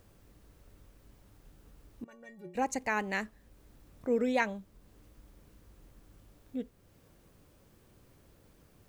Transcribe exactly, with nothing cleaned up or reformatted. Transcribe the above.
มันวันหยุดราชการนะรู้หรือยังหยุด